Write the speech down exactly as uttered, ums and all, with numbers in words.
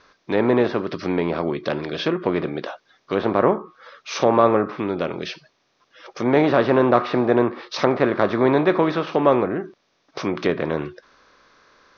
내면에서부터 분명히 하고 있다는 것을 보게 됩니다. 그것은 바로 소망을 품는다는 것입니다. 분명히 자신은 낙심되는 상태를 가지고 있는데 거기서 소망을 품게 되는